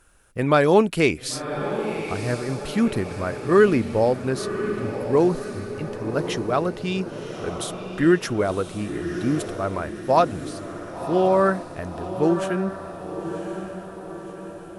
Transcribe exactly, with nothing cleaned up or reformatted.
In my own case, I have imputed my early baldness to growth in intellectuality and spirituality induced by my fondness for and devotion